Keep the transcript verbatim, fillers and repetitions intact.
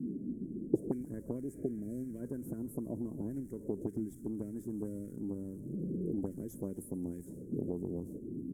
Ich bin, Herr Kort, ich bin meilenweit entfernt von auch nur einem Doktortitel. Ich bin gar nicht in der, in der, in der Reichweite von Neid oder sowas.